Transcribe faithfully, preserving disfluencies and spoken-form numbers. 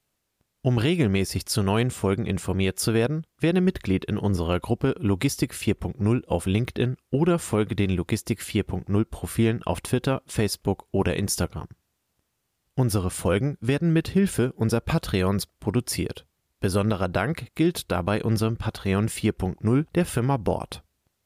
Um regelmäßig zu neuen Folgen informiert zu werden, werde Mitglied in unserer Gruppe Logistik vier Punkt null auf LinkedIn oder folge den Logistik vier Punkt null Profilen auf Twitter, Facebook oder Instagram. Unsere Folgen werden mit Hilfe unserer Patreons produziert. Besonderer Dank gilt dabei unserem Patreon vier Punkt null der Firma Bord.